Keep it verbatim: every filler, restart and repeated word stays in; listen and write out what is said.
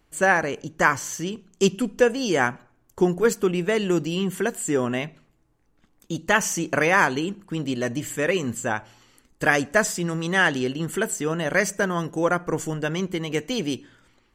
alzare i tassi e tuttavia con questo livello di inflazione i tassi reali, quindi la differenza tra i tassi nominali e l'inflazione, restano ancora profondamente negativi.